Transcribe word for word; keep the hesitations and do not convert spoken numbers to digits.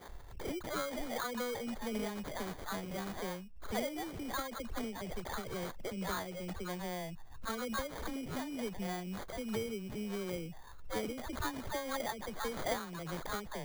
Introducing idle into the young space and dancer. Ladies inside the point of the cutlet and dive into the hair. On a distant music man, submitting easily. Ready to come forward at the first sound of the cutlet.